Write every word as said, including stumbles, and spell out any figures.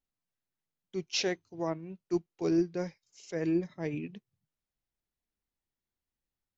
To check one to pull the fell hide.